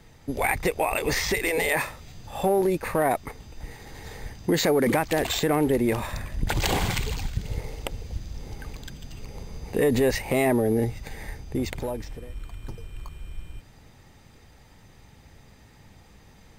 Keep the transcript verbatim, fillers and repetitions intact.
Whacked it while it was sitting there. Holy crap. Wish I would have got that shit on video. They're just hammering these, these plugs today.